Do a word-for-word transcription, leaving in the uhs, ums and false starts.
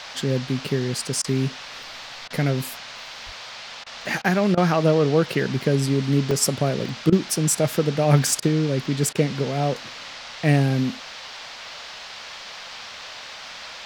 Actually, I'd be curious to see kind of, I don't know how that would work here, because you would need to supply like boots and stuff for the dogs too. Like we just can't go out and